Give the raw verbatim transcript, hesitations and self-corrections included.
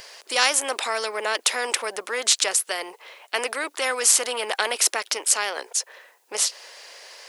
The eyes in the parlor were not turned toward the bridge just then, and the group there was sitting in unexpectant silence. Miss